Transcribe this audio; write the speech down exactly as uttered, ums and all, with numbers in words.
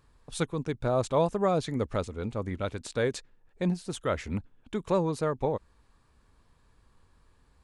subsequently passed authorizing the President of the United States, in his discretion, to close airports.